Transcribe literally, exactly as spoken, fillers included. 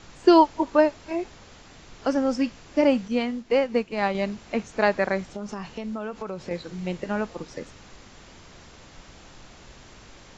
Supe, o sea, no soy creyente de que hayan extraterrestres, o sea, es que no lo proceso, mi mente no lo procesa.